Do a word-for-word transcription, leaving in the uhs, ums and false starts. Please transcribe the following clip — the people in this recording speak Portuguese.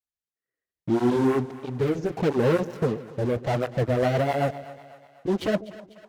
E, e desde o começo eu notava que a galera não tinha